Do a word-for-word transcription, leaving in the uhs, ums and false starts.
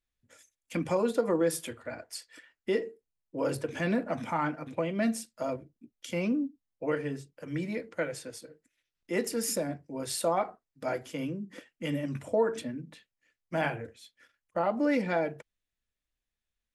Composed of aristocrats, it was dependent upon appointments of king or his immediate predecessor. Its assent was sought by king in important matters. Probably had